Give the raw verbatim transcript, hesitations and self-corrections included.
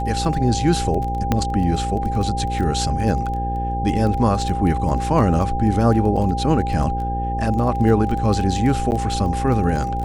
If something is useful, it must be useful because it secures some end. The end must, if we have gone far enough, be valuable on its own account, and not merely because it is useful for some further end.